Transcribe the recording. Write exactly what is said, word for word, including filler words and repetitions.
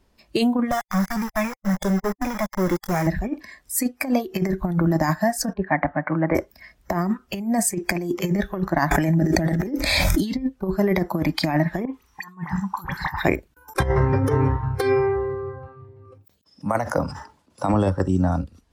இங்குள்ள அகதிகள் மற்றும் புகலிட கோரிக்கையாளர்கள் சிக்கலை எதிர்கொண்டுள்ளதாக சுட்டிக்காட்டப்பட்டுள்ளது. தாம் என்ன சிக்கலை எதிர்கொள்கிறார்கள் என்பது தொடர்பில் இரு புகலிட கோரிக்கையாளர்கள் நம்மிடம் கூறுகிறார்கள். வணக்கம், தமிழகதி நான்